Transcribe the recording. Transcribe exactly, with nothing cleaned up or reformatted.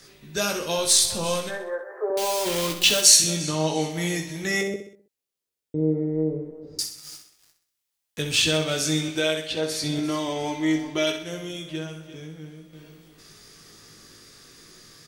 در آستانه تو کسی ناامید نیست. امشب از این در کسی ناامید بر نمیگرده.